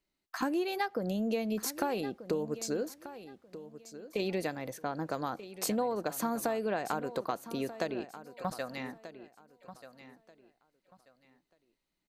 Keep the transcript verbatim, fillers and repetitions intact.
限りなく人間に近い動物っているじゃないですか。なんかまあ知能がさんさいぐらいあるとかって言ったりしますよね。